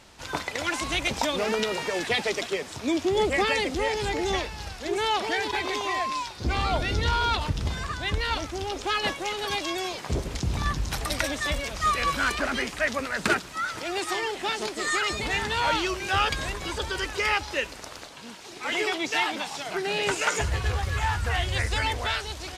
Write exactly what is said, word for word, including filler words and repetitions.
You want us to take the children? No, no, no, no, we can't take the kids. Nous ne pouvons pas les prendre avec nous. Mais non, we can't take the kids. No. Mais non, mais non, nous ne pouvons pas les prendre avec nous. It's not gonna be safe with them. It's not. Ils ne seront pas en sécurité. Mais non. Are you nuts? Listen to the captain. Are you nuts? Please. Listen to the captain. Ils ne seront pas en sécurité.